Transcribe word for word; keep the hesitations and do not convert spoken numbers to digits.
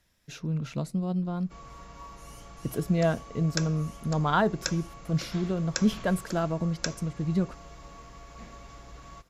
die Schulen geschlossen worden waren. Jetzt ist mir in so einem Normalbetrieb von Schule noch nicht ganz klar, warum ich da zum Beispiel Video